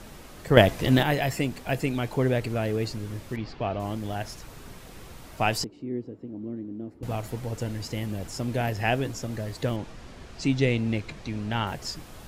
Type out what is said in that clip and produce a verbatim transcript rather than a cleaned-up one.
Correct, and I, I think I think my quarterback evaluations have been pretty spot on the last five, six years. I think I'm learning enough about football to understand that some guys have it and some guys don't. C J and Nick do not.